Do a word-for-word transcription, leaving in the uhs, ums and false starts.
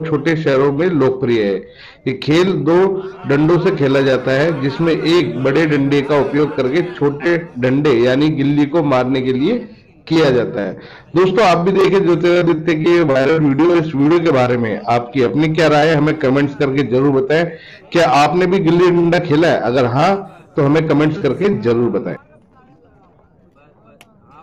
छोटे शहरों में लोकप्रिय है। ये खेल दो डंडों से खेला जाता है, जिसमें एक बड़े डंडे का उपयोग करके छोटे डंडे यानी गिल्ली को मारने के लिए किया जाता है। दोस्तों, आप भी देखें ज्योतिरादित्य की वायरल वीडियो। इस वीडियो के बारे में आपकी अपनी क्या राय है, हमें कमेंट्स करके जरूर बताएं। क्या आपने भी गिल्ली डंडा खेला है? अगर हाँ तो हमें कमेंट्स करके जरूर बताएं।